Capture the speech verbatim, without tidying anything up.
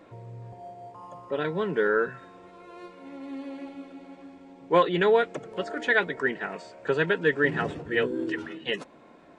But I wonder... Well, you know what? Let's go check out the greenhouse, because I bet the greenhouse will be able to give me a hint